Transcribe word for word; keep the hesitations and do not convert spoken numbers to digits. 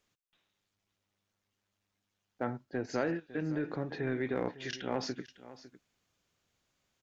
Dank der Seilwinde konnte er wieder auf die Straße gebracht werden.